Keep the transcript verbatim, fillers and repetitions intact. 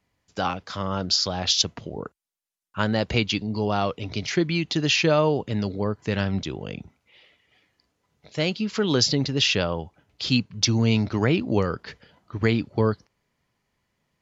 dot com slash support. On that page, you can go out and contribute to the show and the work that I'm doing. Thank you for listening to the show. Keep doing great work. Great work